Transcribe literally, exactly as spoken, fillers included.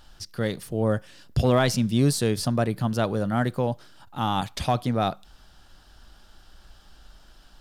It's great for polarizing views. So if somebody comes out with an article uh, talking about